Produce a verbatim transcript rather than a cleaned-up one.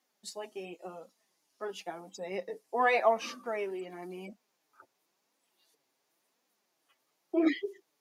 Just like a uh, British guy would say it. Or a Australian, I mean.